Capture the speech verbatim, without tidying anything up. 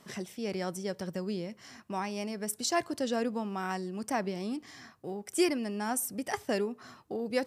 خلفية رياضية وتغذوية معينة، بس بيشاركوا تجاربهم مع المتابعين، وكتير من الناس بيتأثروا وبيعتبروا